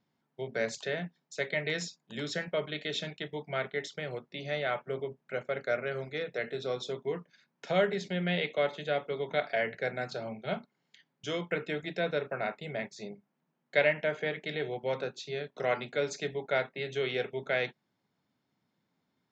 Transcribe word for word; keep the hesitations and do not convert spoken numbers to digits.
वो बेस्ट है। Second is Lucent publication की बुक मार्केट्स में होती है या आप लोग प्रेफर कर रहे होंगे, that is also good. Third इसमें मैं एक और चीज़ आप लोगों का ऐड करना चाहूँगा, जो प्रतियोगिता दर्पण आती है मैगजीन, करंट अफेयर के लिए वो बहुत अच्छी है। क्रॉनिकल्स की बुक आती है जो ईयर बुक आएगी,